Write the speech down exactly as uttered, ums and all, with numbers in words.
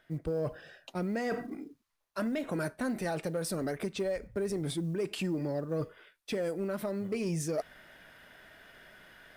un po' a me a me come a tante altre persone, perché c'è per esempio su Black Humor c'è una fanbase